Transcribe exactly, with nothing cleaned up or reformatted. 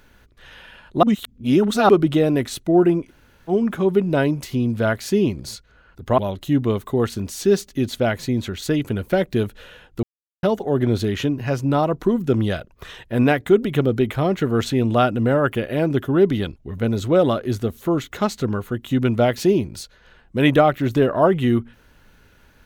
Last week, Cuba began exporting its own COVID nineteen vaccines. The problem, while Cuba, of course, insists its vaccines are safe and effective, the World Health Organization has not approved them yet. And that could become a big controversy in Latin America and the Caribbean, where Venezuela is the first customer for Cuban vaccines. Many doctors there argue